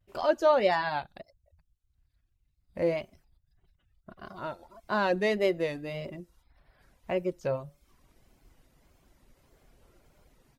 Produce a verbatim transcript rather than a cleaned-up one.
꺼져야, 네. 아, 아, 네네네네. 알겠죠.